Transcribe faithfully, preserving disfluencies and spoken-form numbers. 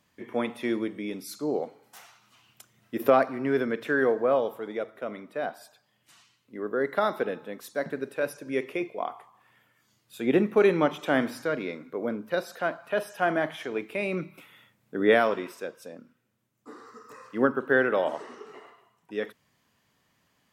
Point two would be in school. You thought you knew the material well for the upcoming test. You were very confident and expected the test to be a cakewalk. So you didn't put in much time studying, but when test, test time actually came, the reality sets in. You weren't prepared at all. The ex-